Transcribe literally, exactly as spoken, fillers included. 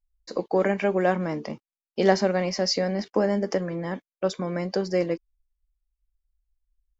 ocurren regularmente, y las organizaciones pueden determinar los momentos de elección.